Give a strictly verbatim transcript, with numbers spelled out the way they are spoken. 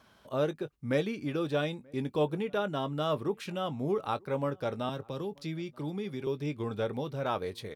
અર્ક મેલિઇડોજાઇન ઇનકોગ્નિટા નામના વૃક્ષના મૂળ આક્રમણ કરનાર પરોપજીવી કૃમિ વિરોધી ગુણધર્મો ધરાવે છે.